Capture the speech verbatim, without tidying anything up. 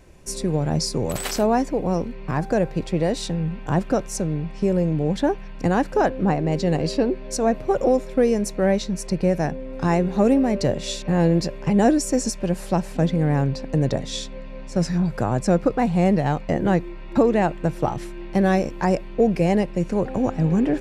to what I saw. So I thought, well, I've got a petri dish and I've got some healing water and I've got my imagination. So I put all three inspirations together. I'm holding my dish and I noticed there's this bit of fluff floating around in the dish. So I was like, oh God. So I put my hand out and I pulled out the fluff and I, I organically thought, oh, I wonder if